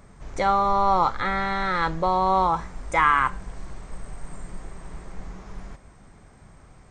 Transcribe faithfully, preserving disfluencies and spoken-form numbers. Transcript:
จออาบอจับ